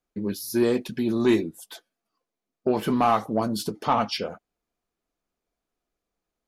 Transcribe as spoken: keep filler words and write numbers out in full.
was there to be lived, or to mark one's departure.